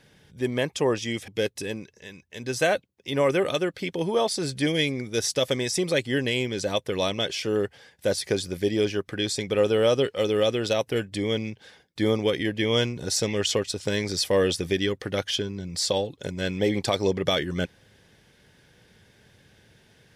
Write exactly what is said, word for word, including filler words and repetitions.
the mentors you've bit, and, and, and does that, you know, are there other people, who else is doing this stuff? I mean, it seems like your name is out there. I'm not sure if that's because of the videos you're producing, but are there other, are there others out there doing, doing what you're doing, uh, similar sorts of things as far as the video production and Salt? And then maybe you can talk a little bit about your mentor.